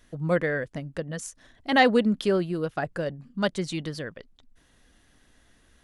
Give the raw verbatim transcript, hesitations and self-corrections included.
Murder, thank goodness. And I wouldn't kill you if I could, much as you deserve it.